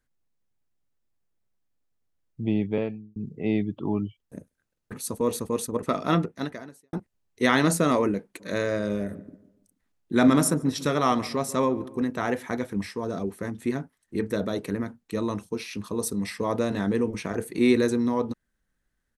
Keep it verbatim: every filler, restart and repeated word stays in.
بيبان ايه بتقول؟ صفار صفار صفار. فانا انا كأنس يعني، يعني مثلا اقول لك آه لما مثلا نشتغل على مشروع سوا وتكون انت عارف حاجه في المشروع ده او فاهم فيها، يبدأ بقى يكلمك يلا نخش نخلص المشروع ده نعمله مش عارف ايه، لازم نقعد